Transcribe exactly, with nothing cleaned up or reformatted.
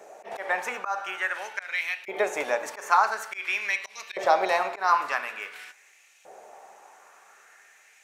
Captaincy की बात की जाए तो वो कर रहे हैं पीटर सीलर। इसके साथ इसकी टीम में कौन कौन शामिल हैं उनके नाम जानेंगे।